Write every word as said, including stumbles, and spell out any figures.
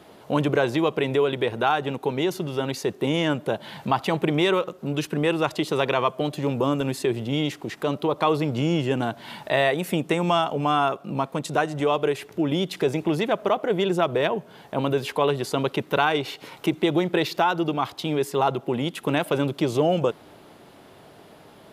onde o Brasil aprendeu a liberdade no começo dos anos setenta. Martim é um, primeiro, um dos primeiros artistas a gravar pontos de umbanda nos seus discos, cantou a causa indígena, é, enfim, tem uma, uma, uma quantidade de obras políticas, inclusive a própria Vila Isabel é uma das escolas de samba que traz, que pegou emprestado do Martinho esse lado político, né, fazendo quizomba.